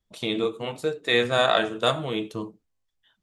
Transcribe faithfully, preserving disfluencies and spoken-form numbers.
Kindle com certeza ajuda muito.